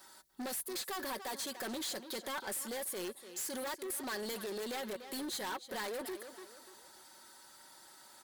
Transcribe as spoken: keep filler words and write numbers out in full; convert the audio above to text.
मस्तिष्काघाताची कमी शक्यता असल्याचे सुरुवातीस मानले गेलेल्या व्यक्तींच्या प्रायोगिक